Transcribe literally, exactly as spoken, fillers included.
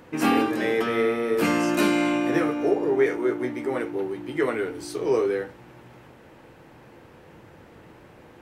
Natives. And then, or we, we, we'd be going to, well, we'd be going to a solo there.